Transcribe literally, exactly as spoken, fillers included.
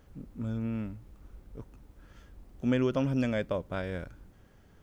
มึงกูไม่รู้ต้องทำยังไงต่อไปอ่ะ